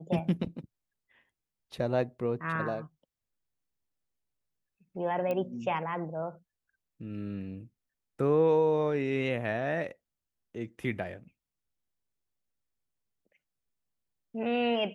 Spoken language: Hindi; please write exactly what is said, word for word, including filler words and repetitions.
ठीक है। चालाक ब्रो, चालाक। हाँ, यू आर वेरी हम्म चालाक ब्रो। हम्म, तो ये है, एक थी डायन। हम्म, ये